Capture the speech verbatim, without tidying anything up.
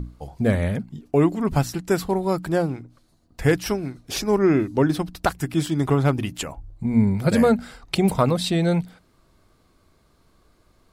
네. 얼굴을 봤을 때 서로가 그냥 대충 신호를 멀리서부터 딱 느낄 수 있는 그런 사람들이 있죠. 음, 하지만 네. 김관호 씨는